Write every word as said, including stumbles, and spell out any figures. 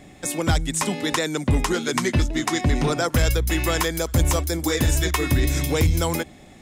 That's when I get stupid and them gorilla niggas be with me. But I'd rather be running up in something wet and slippery, waiting on the